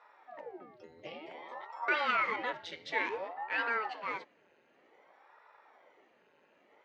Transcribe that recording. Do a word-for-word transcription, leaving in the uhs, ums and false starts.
Enough chit chat. I know what you guys